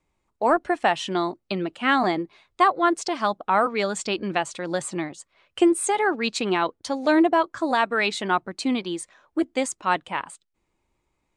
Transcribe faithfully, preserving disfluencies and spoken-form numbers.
or professional in McAllen that wants to help our real estate investor listeners, consider reaching out to learn about collaboration opportunities with this podcast.